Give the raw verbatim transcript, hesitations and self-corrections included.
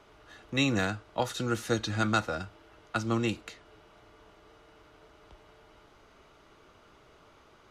Nina often referred to her mother as Monique.